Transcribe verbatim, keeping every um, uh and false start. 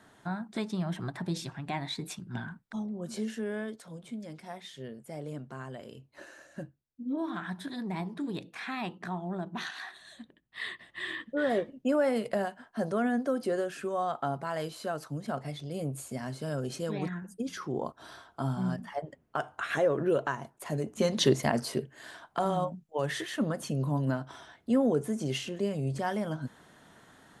嗯，最近有什么特别喜欢干的事情吗？哦，我其实从去年开始在练芭蕾。哇，这个难度也太高了吧！对，因为呃，很多人都觉得说，呃，芭蕾需要从小开始练起啊，需要有一些舞蹈对呀，基础，呃，嗯才呃还有热爱才能坚持下去。呃，嗯我是什么情况呢？因为我自己是练瑜伽练了很。